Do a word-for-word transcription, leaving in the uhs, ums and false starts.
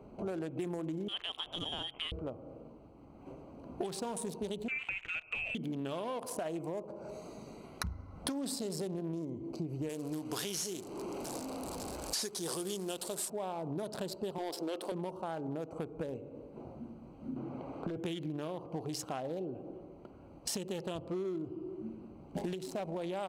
On le démolit au sens spirituel du Nord, ça évoque tous ces ennemis qui viennent nous briser, ceux qui ruinent notre foi, notre espérance, notre morale, notre paix. Le pays du Nord, pour Israël, c'était un peu les Savoyards